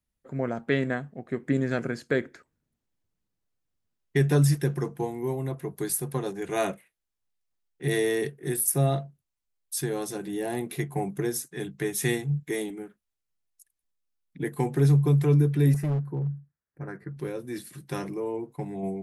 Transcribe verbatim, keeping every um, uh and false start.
como la pena o qué opines al respecto. ¿Qué tal si te propongo una propuesta para cerrar? Eh, esta se basaría en que compres el P C gamer, le compres un control de Play cinco para que puedas disfrutarlo como